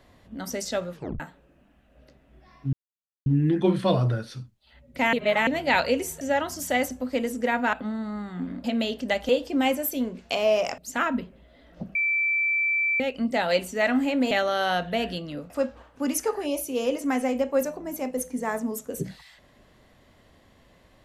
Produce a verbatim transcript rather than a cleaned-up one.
Não sei se já ouviu falar. Nunca ouvi falar dessa. Cara, é legal. Eles fizeram sucesso porque eles gravaram um remake da Cake, mas assim, é. Sabe? Então, eles fizeram um remake, ela Begging You. Foi por isso que eu conheci eles, mas aí depois eu comecei a pesquisar as músicas